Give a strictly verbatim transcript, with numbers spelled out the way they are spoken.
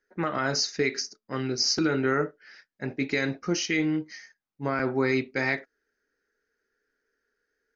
I kept my eyes fixed on the cylinder and began pushing my way back.